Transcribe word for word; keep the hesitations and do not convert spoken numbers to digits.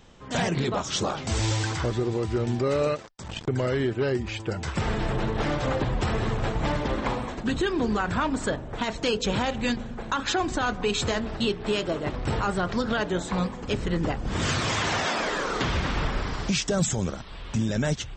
Fərqli baxışlar. Azərbaycanda ictimai rəy işləmir. Bütün bunlar hamısı həftə içi hər gün axşam saat beşdən yeddiyə qədər Azadlıq Radyosu'nun efirində. İşdən sonra dinləmək